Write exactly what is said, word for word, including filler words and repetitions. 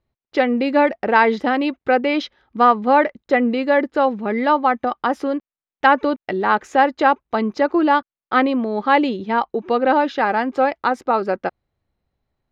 चंडीगढ राजधानी प्रदेश वा व्हड चंडीगढचो व्हडलो वांटो आसून तातूंत लागसारच्या पंचकुला आनी मोहाली ह्या उपग्रह शारांचोय आस्पाव जाता.